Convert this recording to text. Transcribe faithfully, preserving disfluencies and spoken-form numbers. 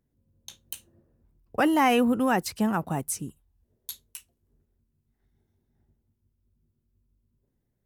Ƙwallaye huɗu a cikin akwati.